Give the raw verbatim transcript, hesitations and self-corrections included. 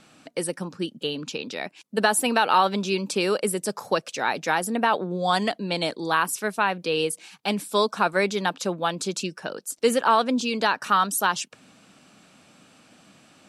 is a complete game changer. The best thing about Olive and June too is it's a quick dry. Dries in about one minute, lasts for five days, and full coverage in up to one to two coats. Visit olive and june dot com slash